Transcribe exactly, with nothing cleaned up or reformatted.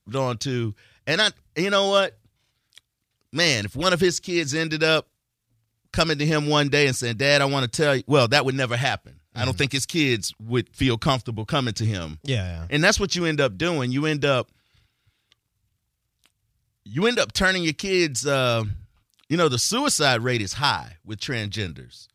on to. And, I, you know what? Man, if one of his kids ended up coming to him one day and saying, Dad, I want to tell you, well, that would never happen. Mm-hmm. I don't think his kids would feel comfortable coming to him. Yeah, yeah. And that's what you end up doing. You end up, you end up turning your kids, uh, you know, the suicide rate is high with transgenders.